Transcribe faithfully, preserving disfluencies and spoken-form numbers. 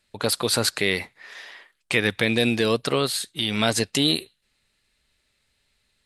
pocas cosas que, que dependen de otros y más de ti,